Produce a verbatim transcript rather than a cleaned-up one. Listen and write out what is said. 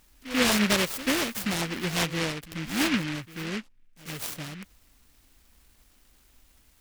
Feeling better spirits now that you have your old companion with you, I said.